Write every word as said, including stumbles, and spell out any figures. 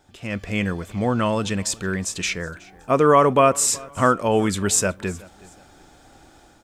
campaigner with more knowledge and experience to share. Other Autobots aren't always receptive.